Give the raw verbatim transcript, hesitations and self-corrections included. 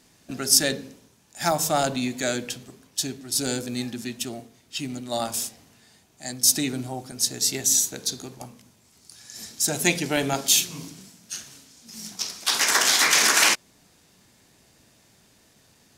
But said, how far do you go to, to preserve an individual human life? And Stephen Hawking says, yes, that's a good one. So thank you very much.